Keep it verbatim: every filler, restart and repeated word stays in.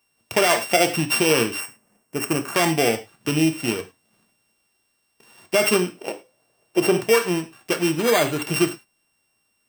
put out faulty chairs that's going to crumble beneath you. That's when it's important that we realize this, because if